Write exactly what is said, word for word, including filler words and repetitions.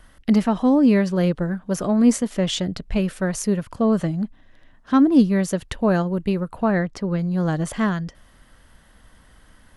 And if a whole year's labor was only sufficient to pay for a suit of clothing, how many years of toil would be required to win Yoletta's hand?